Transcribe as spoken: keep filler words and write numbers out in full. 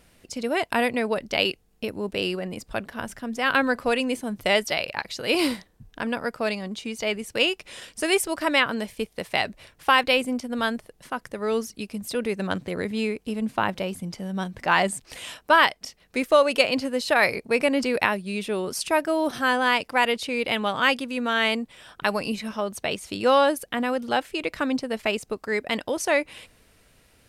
to do it. I don't know what date it will be when this podcast comes out. I'm recording this on Thursday, actually. I'm not recording on Tuesday this week. So this will come out on the fifth of February. Five days into the month. Fuck the rules. You can still do the monthly review even five days into the month, guys. But before we get into the show, we're going to do our usual struggle, highlight, gratitude. And while I give you mine, I want you to hold space for yours. And I would love for you to come into the Facebook group and also